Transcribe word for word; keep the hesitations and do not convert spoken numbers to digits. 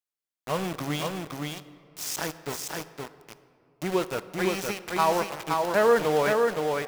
hungry, hungry, psycho, psycho. He was a crazy, powerful, power, paranoid, paranoid.